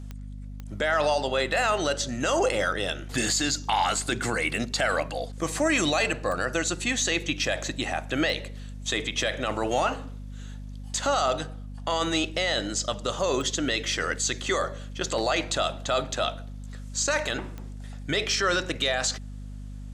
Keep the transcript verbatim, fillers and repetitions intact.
Barrel all the way down lets no air in. This is Oz the Great and Terrible. Before you light a burner, there's a few safety checks that you have to make. Safety check number one, tug on the ends of the hose to make sure it's secure. Just a light tug, tug, tug. Second, make sure that the gas